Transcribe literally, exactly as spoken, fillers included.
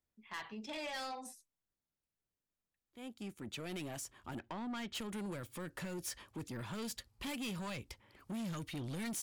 Happy Tails! Thank you for joining us on All My Children Wear Fur Coats with your host, Peggy Hoyt. We hope you learned